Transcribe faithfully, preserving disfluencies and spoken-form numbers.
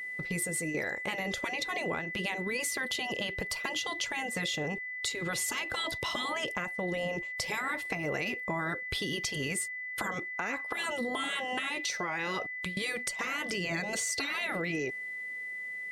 pieces a year, and in twenty twenty-one began researching a potential transition to recycled polyethylene terephthalate, or P E Ts, from acrylonitrile butadiene styrene.